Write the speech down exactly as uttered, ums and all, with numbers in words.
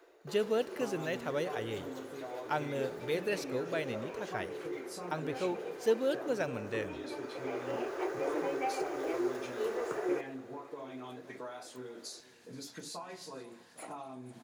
जोबोद गोजोन्नाय थाबाय आयै, आंनो बे ड्रेसखौ बायनायनि थाखाय। आं बेखौ जोबोद मोजां मोनदों। Before we start our religion and work going on at the grassroots, it is precisely um,